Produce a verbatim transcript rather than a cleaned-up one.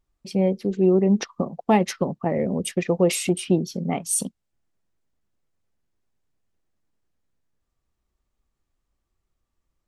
一些就是有点蠢坏、蠢坏的人，我确实会失去一些耐心。